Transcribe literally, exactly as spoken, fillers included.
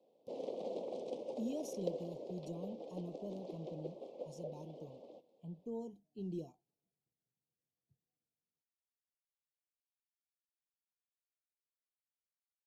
Years later he joined an opera company as a baritone and toured India.